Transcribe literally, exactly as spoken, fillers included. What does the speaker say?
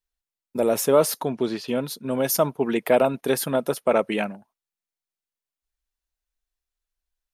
De les seves composicions només se'n publicaren tres sonates per a piano.